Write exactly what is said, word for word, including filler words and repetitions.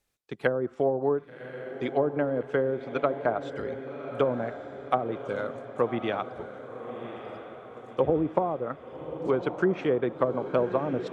to carry forward the ordinary affairs of the dicastery, donec aliter providiatur. The Holy Father, who has appreciated Cardinal Pell's honesty